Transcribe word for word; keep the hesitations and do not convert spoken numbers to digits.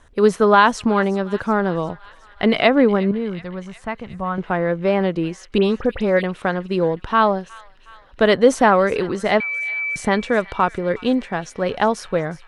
It was the last morning of the carnival, and everyone knew there was a second bonfire of vanities being prepared in front of the old palace. But at this hour it was evident the center of popular interest lay elsewhere,